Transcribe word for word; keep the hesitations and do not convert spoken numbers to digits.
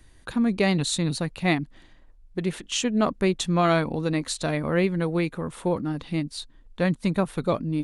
Come again as soon as I can, but if it should not be tomorrow or the next day, or even a week or a fortnight hence, don't think I've forgotten you.